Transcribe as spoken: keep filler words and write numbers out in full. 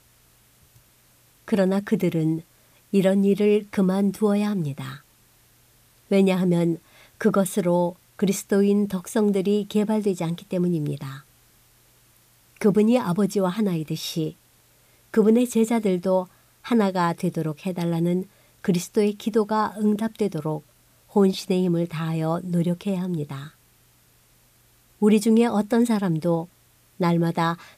그러나 그들은 이런 일을 그만두어야 합니다. 왜냐하면 그것으로 그리스도인 덕성들이 개발되지 않기 때문입니다. 그분이 아버지와 하나이듯이 그분의 제자들도 하나가 되도록 해달라는 그리스도의 기도가 응답되도록 혼신의 힘을 다하여 노력해야 합니다. 우리 중에 어떤 사람도 날마다